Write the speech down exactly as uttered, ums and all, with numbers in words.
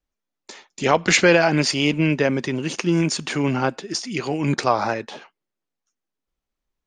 Die Hauptbeschwerde eines jeden, der mit den Richtlinien zu tun hat, ist ihre Unklarheit.